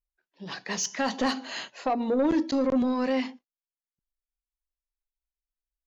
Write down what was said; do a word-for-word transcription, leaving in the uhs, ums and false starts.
La cascata fa molto rumore.